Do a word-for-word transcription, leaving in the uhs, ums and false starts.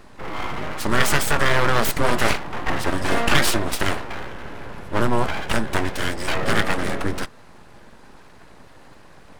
その優しさで俺は救われた。それで改心をしたよ。俺も健太みたいに誰かの役に立つ。